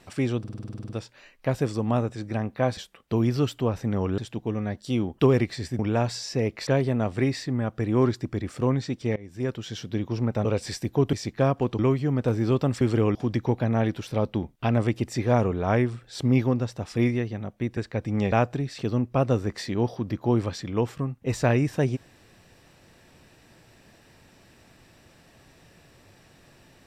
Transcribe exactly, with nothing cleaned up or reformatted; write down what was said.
αφίζοντας κάθε εβδομάδα τις γκρανκάσεις του, το είδος του Αθηνεολάτης του Κολονακίου, το έριξε στην ουλάς σε εξά για να βρίσει με απεριόριστη περιφρόνηση και αηδία τους εσωτερικούς μετανάστες. Το ρατσιστικό του φυσικά από το λόγιο μεταδιδόταν φιβρεολχουντικό κανάλι του στρατού. Άναβε και τσιγάρο live, σμίγοντας τα φρύδια για να πείτε σκατινιές. Λάτρη, σχεδόν πάντα δεξιό, χουντικό ή βασιλόφρον, εσαΐ θα